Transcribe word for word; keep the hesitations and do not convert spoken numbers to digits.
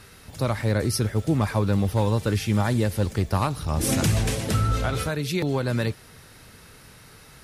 مقترح رئيس الحكومة حول المفاوضات الاجتماعية في القطاع الخاص. الخارجية والأمريكية